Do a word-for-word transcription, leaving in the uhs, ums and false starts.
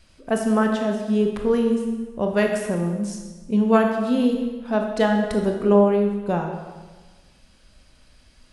as much as ye please of excellence in what ye have done to the glory of God.